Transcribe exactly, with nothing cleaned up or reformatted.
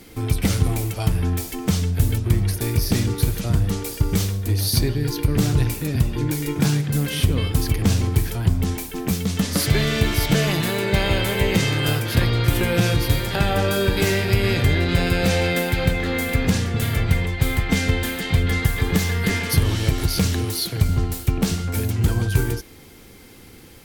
Cities around here, you make me panic, not sure this can ever be fine. Spin, spin, love it, I'll check the drugs and I'll give you love. I told you I could go through, but no one's really